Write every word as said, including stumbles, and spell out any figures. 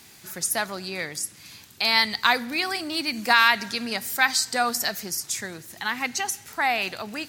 for several years. And I really needed God to give me a fresh dose of his truth. And I had just prayed a week